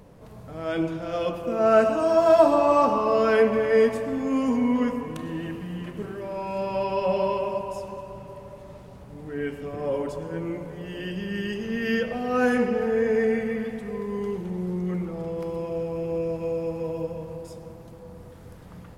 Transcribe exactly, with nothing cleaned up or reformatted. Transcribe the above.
And help that I may to thee be brought. Withouten thee I may do naught.